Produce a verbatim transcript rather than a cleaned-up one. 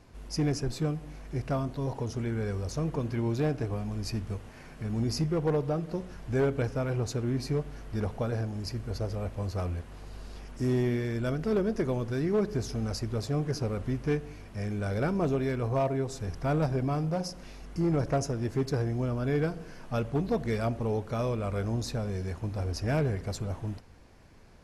Sin excepción, estaban todos con su libre deuda. Son contribuyentes con el municipio. El municipio, por lo tanto, debe prestarles los servicios de los cuales el municipio se hace responsable. Eh, lamentablemente, como te digo, esta es una situación que se repite en la gran mayoría de los barrios. Están las demandas y no están satisfechas de ninguna manera, al punto que han provocado la renuncia de, de juntas vecinales, el caso de la Junta